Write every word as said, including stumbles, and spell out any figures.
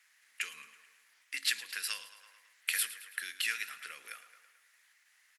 좀 잊지 못해서 계속 그 기억이 남더라고요.